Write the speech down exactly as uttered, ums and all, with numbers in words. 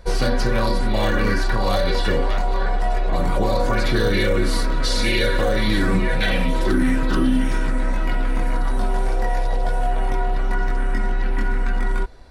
Sentinel's Marvelous Kaleidoscope on Guelph, Ontario's C F R U ninety-three point three.